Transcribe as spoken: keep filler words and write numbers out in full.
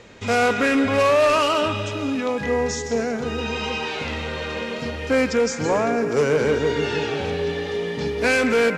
have been brought to your doorstep. They just lie there and they